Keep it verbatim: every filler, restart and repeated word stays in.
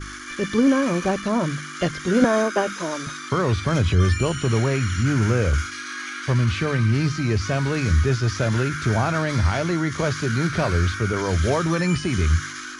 at Blue Nile dot com. That's Blue Nile dot com. Burroughs Furniture is built for the way you live. From ensuring easy assembly and disassembly to honoring highly requested new colors for their award-winning seating,